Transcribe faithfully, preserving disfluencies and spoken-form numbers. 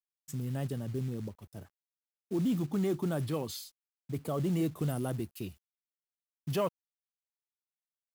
osimiri Niger na Benue gbakọtara. Ụdị ikuku na-eku na Jos dị ka ụdị na-eku n'ala bekee. Jos